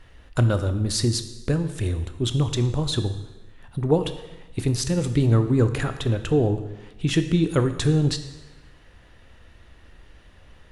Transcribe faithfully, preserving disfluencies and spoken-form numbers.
Another Missus Belfield was not impossible, and what if instead of being a real captain at all, he should be a returned